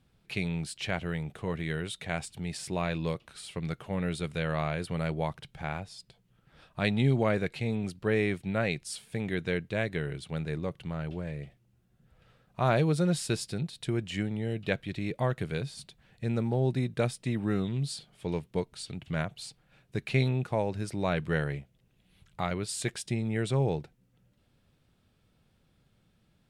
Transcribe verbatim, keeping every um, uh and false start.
King's chattering courtiers cast me sly looks from the corners of their eyes when I walked past. I knew why the king's brave knights fingered their daggers when they looked my way. I was an assistant to a junior deputy archivist in the mouldy, dusty rooms, full of books and maps, the king called his library. I was sixteen years old.